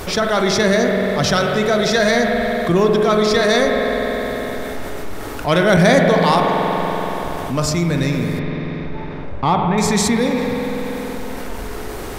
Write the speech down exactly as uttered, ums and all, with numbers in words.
शिक्षा का विषय है, अशांति का विषय है, क्रोध का विषय है, और अगर है तो आप मसीह में नहीं हैं, आप नई सृष्टि नहीं।